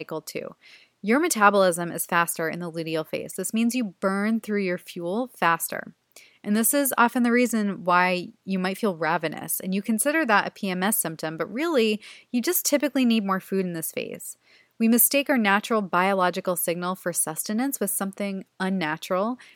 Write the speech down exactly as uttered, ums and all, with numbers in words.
cycle too. Your metabolism is faster in the luteal phase. This means you burn through your fuel faster. And this is often the reason why you might feel ravenous. And you consider that a P M S symptom, but really, you just typically need more food in this phase. We mistake our natural biological signal for sustenance with something unnatural,